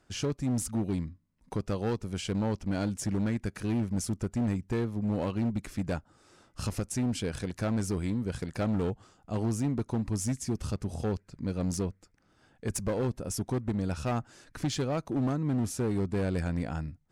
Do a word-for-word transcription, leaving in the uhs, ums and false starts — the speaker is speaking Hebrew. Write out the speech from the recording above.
שוטים סגורים, כותרות ושמות מעל צילומי תקריב מסוטטים היטב ומוארים בקפידה. חפצים שחלקם מזוהים וחלקם לא, ארוזים בקומפוזיציות חתוכות, מרמזות. אצבעות עסוקות במלאכה, כפי שרק אומן מנוסה יודע להניען.